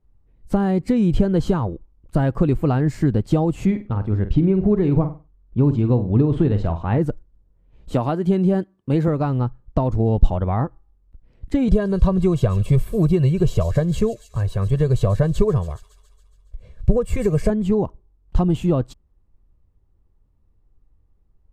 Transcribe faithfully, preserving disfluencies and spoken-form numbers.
在这一天的下午，在克利夫兰市的郊区啊，就是贫民窟这一块，有几个五六岁的小孩子。小孩子天天没事干啊，到处跑着玩。这一天呢，他们就想去附近的一个小山丘，哎，想去这个小山丘上玩。不过去这个山丘啊，他们需要